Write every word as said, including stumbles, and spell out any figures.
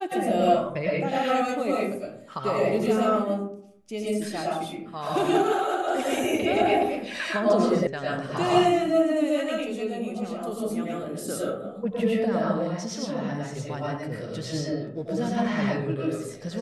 觉得大家会退粉，对，就是要坚持下去。好，王总是这样的。对对对对对，那你觉得你想要做出什么样的人设呢？我觉得啊，我其实我还蛮喜欢那个，就是我不知道他还有没有，可是